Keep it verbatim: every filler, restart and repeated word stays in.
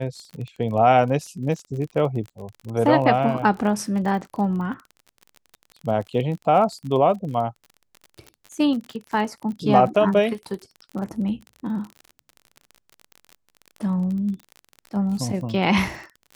enfim, lá, nesse, nesse quesito é horrível. O verão Será que é lá, por a proximidade com o mar? mas aqui a gente tá do lado do mar. Sim, que faz com que a, Lá a também. amplitude lá também. Ah, então, então não sei o que é.